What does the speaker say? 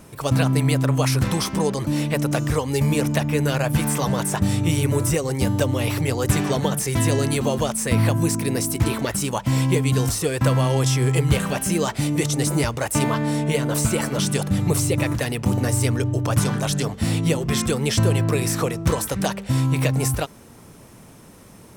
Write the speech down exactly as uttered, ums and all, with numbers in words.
И квадратный метр ваших душ продан. Этот огромный мир так и норовит сломаться, и ему дела нет до моих мелодикламаций. Дело не в овациях, а в искренности их мотива. Я видел все это воочию, и мне хватило. Вечность необратима, и она всех нас ждет. Мы все когда-нибудь на землю упадем дождем. Я убежден, ничто не происходит просто так. И как ни странно,